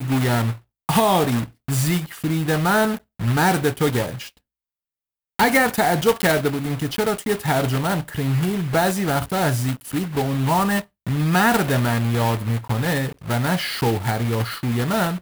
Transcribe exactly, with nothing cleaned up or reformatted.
گویم آری زیگفرید من مرد تو گشت. اگر تعجب کرده بودیم که چرا توی ترجمه کریمهیل بعضی وقتا از زیگفرید به عنوان مرد من یاد میکنه و نه شوهر یا شوی من،